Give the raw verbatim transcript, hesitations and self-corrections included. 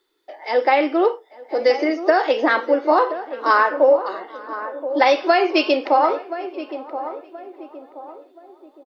alkyl group. So this is the example for R O R. Likewise, we can form